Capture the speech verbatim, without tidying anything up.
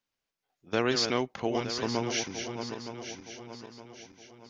There is no poem for motion.